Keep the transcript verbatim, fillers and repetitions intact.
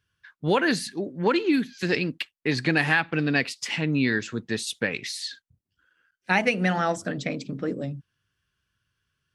What is, what do you think is going to happen in the next ten years with this space? I think mental health is going to change completely.